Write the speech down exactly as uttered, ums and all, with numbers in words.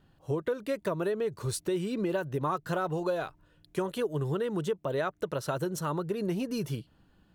Hotel के कमरे में घुसते ही मेरा दिमाग खराब हो गया क्योंकि उन्होंने मुझे पर्याप्त प्रसाधन सामग्री नहीं दी थी।